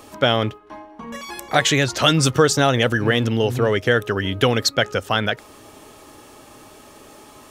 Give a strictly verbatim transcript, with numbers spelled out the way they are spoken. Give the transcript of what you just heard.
found actually has tons of personality in every random little throwaway character where you don't expect to find that